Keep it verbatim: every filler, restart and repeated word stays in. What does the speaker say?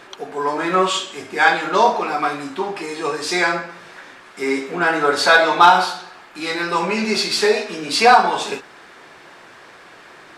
o por lo menos este año no con la magnitud que ellos desean, eh, un aniversario más, y en el dos mil dieciséis iniciamos